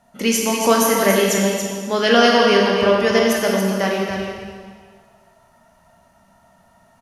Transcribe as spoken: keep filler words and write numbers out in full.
Trismo Concentralismo, modelo de gobierno propio del Estado unitario.